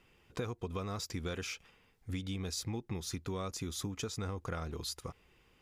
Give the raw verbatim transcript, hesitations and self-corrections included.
po dvanásteho verš vidíme smutnú situáciu súčasného kráľovstva.